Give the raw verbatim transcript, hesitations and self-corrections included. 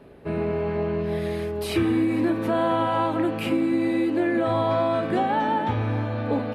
Tu ne parles qu'une langue.